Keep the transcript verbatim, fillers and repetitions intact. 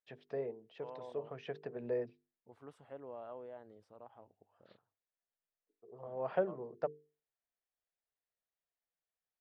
شيفتين، شيفت الصبح اه، وشيفت بالليل. وفلوسه حلوة أوي يعني صراحة و هو حلو. طب